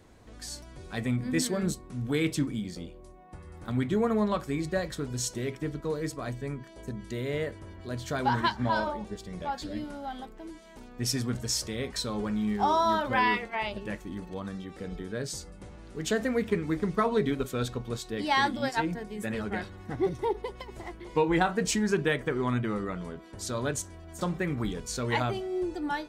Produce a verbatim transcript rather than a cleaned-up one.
I think mm-hmm. this one's way too easy. And we do want to unlock these decks with the stake difficulties, but I think today, let's try but one of these more how, interesting decks, how do right? you unlock them? This is with the stake, so when you, oh, you play right, with right. a deck that you've won and you can do this. Which I think we can we can probably do the first couple of stakes. Yeah, I'll do easy, it after these. Then it'll get. But we have to choose a deck that we want to do a run with. So let's something weird. So we I have. I think the my